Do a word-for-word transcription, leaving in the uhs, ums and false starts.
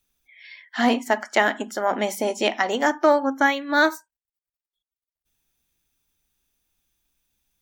はい、さくちゃんいつもメッセージありがとうございます。